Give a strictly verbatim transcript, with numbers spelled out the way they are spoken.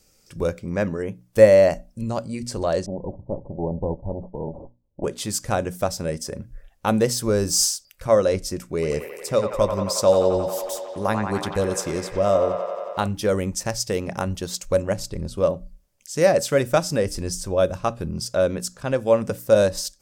working memory, they're not utilised or perceptible and biochemical, which is kind of fascinating. And this was correlated with total problem solved, language ability as well, and during testing and just when resting as well. So yeah, it's really fascinating as to why that happens. Um, it's kind of one of the first